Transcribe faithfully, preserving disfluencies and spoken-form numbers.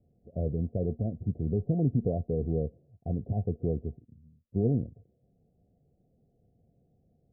of insight, or Brent Petrie. There's so many people out there who are, I mean, Catholics who are just brilliant.